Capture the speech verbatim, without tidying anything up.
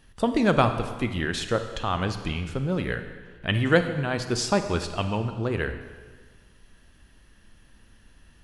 Something about the figure struck Tom as being familiar, and he recognized the cyclist a moment later.